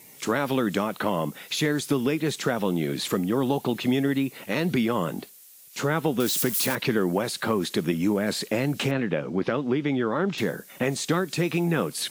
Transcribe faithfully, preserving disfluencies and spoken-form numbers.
Traveler dot com shares the latest travel news from your local community and beyond. Travel the spectacular west coast of the U S and Canada without leaving your armchair and start taking notes